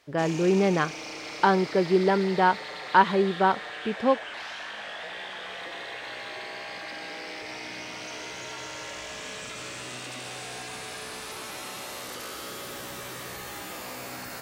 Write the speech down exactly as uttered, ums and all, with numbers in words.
ꯒ ꯂꯣꯏꯅꯅ ꯑꯪꯀꯒꯤ ꯂꯝꯗ ꯑꯍꯩꯕ ꯄꯤꯊꯣꯛ